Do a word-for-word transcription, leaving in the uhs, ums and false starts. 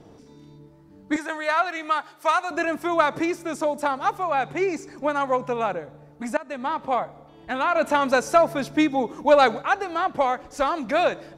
Because in reality, my father didn't feel at peace this whole time. I felt at peace when I wrote the letter because I did my part. And a lot of times as selfish people, we're like, I did my part, so I'm good.